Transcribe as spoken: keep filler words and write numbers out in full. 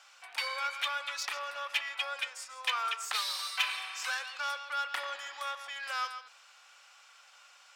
Spanish town of Figo, listen one song. Said Corporal Bonnie, more feel like